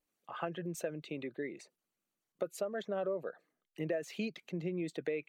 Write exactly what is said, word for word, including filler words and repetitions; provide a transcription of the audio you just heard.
one hundred seventeen degrees. But summer's not over, and as heat continues to bake